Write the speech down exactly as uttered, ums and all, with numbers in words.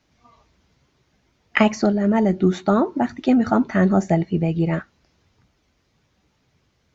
عکسالعمل دوستام وقتی که میخوام تنها سلفی بگیرم